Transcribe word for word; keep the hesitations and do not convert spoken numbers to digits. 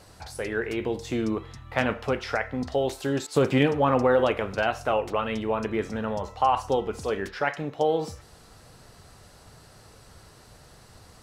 that you're able to kind of put trekking poles through. So if you didn't want to wear like a vest out running, you want to be as minimal as possible, but still your trekking poles,